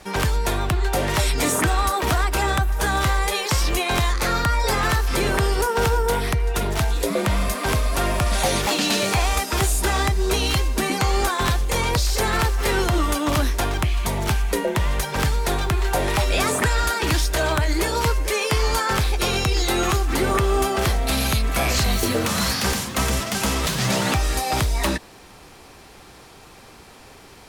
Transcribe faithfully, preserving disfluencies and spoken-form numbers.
Ты снова говоришь мне I love you. И это с нами было дежавю. Я знаю, что любила и люблю. Дежавю.